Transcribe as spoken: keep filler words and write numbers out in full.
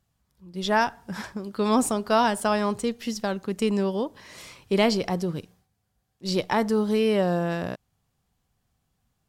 Déjà, on commence encore à s'orienter plus vers le côté neuro. Et là, j'ai adoré. J'ai adoré... Euh...